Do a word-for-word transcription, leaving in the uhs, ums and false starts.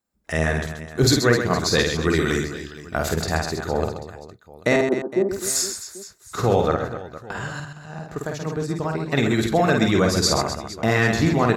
And it was a great conversation, really, really uh, fantastic caller. And it's caller, uh, professional busybody. Anyway, he was born in the U S S R, and he wanted